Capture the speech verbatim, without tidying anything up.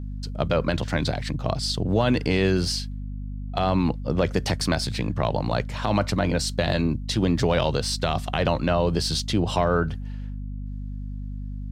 about mental transaction costs. One is um, like the text messaging problem. Like, how much am I going to spend to enjoy all this stuff? I don't know. This is too hard.